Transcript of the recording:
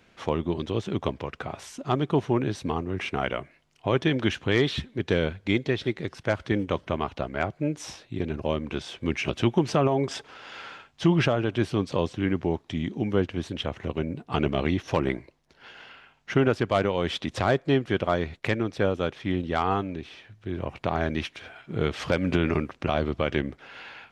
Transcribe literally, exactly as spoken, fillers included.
Folge unseres Ökom-Podcasts. Am Mikrofon ist Manuel Schneider. Heute im Gespräch mit der Gentechnik-Expertin Doktor Martha Mertens, hier in den Räumen des Münchner Zukunftssalons. Zugeschaltet ist uns aus Lüneburg die Umweltwissenschaftlerin Annemarie Volling. Schön, dass ihr beide euch die Zeit nehmt. Wir drei kennen uns ja seit vielen Jahren. Ich will auch daher nicht äh, fremdeln und bleibe bei dem